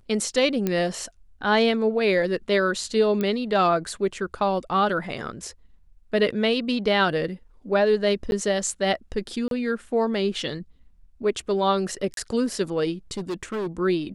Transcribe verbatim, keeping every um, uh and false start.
In stating this, I am aware that there are still many dogs which are called Otterhounds, but it may be doubted whether they possess that peculiar formation which belongs exclusively to the true breed.